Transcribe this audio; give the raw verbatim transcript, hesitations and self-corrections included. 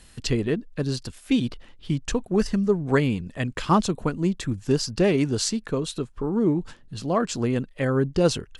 At his defeat, he took with him the rain, and consequently to this day the seacoast of Peru is largely an arid desert.